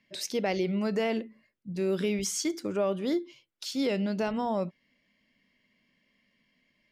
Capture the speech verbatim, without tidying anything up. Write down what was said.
tout ce qui est bah, les modèles de réussite aujourd'hui, qui euh, notamment... Euh,